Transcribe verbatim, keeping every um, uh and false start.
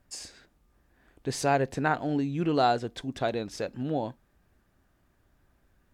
decided to not only utilize a two tight end set more,